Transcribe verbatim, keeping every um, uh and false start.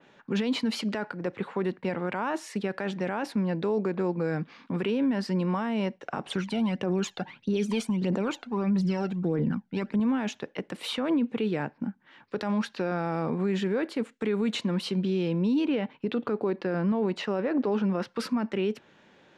Женщина всегда, когда приходит первый раз, я каждый раз, у меня долгое-долгое время занимает обсуждение того, что я здесь не для того, чтобы вам сделать больно. Я понимаю, что это все неприятно, потому что вы живете в привычном себе мире, и тут какой-то новый человек должен вас посмотреть.